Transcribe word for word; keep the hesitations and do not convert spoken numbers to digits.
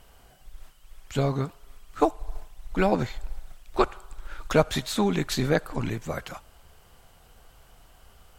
Sage, ja, glaube ich. Gut, klapp sie zu, leg sie weg und leb weiter.